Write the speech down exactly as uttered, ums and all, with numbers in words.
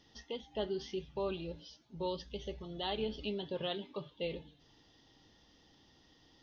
Bosques caducifolios, bosques secundarios y matorrales costeros.